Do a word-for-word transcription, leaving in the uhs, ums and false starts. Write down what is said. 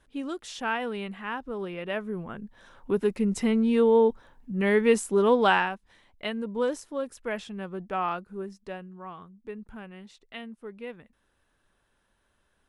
He looked shyly and happily at everyone, with a continual, nervous little laugh, and the blissful expression of a dog who has done wrong, been punished, and forgiven.